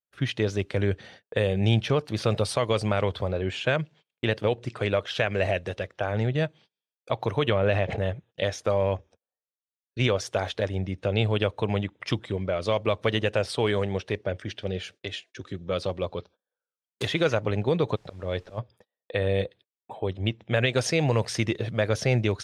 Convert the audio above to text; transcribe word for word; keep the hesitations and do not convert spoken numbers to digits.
füstérzékelő nincs ott, viszont a szag az már ott van erősen, illetve optikailag sem lehet detektálni, ugye? Akkor hogyan lehetne ezt a riasztást elindítani, hogy akkor mondjuk csukjon be az ablak, vagy egyáltalán szóljon, hogy most éppen füst van, és, és csukjuk be az ablakot. És igazából én gondolkodtam rajta, hogy mit, mert még a szénmonoxid, meg a széndioxid